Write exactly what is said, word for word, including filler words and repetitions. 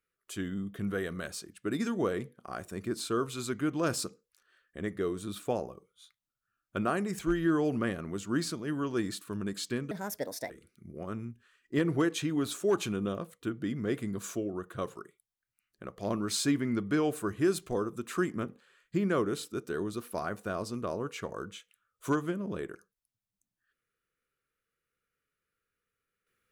to convey a message. But either way, I think it serves as a good lesson, and it goes as follows. A ninety-three-year-old man was recently released from an extended hospital stay, one in which he was fortunate enough to be making a full recovery. And upon receiving the bill for his part of the treatment, he noticed that there was a five thousand dollars charge for a ventilator.